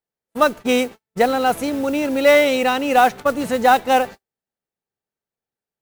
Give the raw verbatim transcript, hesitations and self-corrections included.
वक्त की जनरल असीम मुनीर मिले ईरानी राष्ट्रपति से जाकर